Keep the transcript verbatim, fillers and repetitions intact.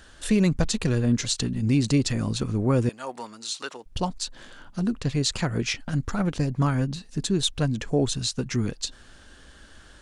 Feeling particularly interested in these details of the worthy nobleman's little plot, I looked at his carriage and privately admired the two splendid horses that drew it.